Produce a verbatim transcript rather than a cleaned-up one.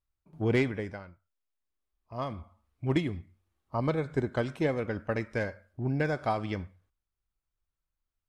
ஒரே விடைதான். ஆம், முடியும். அமரர் திரு கல்கி அவர்கள் படைத்த உன்னத காவியம்